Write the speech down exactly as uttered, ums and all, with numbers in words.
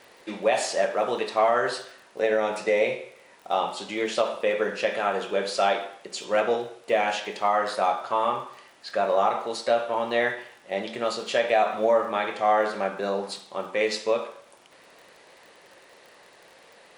Wes at Rebel Guitars later on today. Um, so do yourself a favor and check out his website. It's rebel dash guitars dot com. It's got a lot of cool stuff on there. And you can also check out more of my guitars and my builds on Facebook.